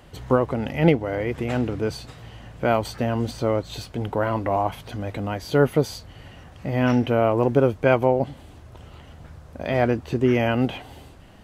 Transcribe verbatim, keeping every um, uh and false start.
It's broken anyway, the end of this valve stem, so it's just been ground off to make a nice surface. And uh, a little bit of bevel added to the end.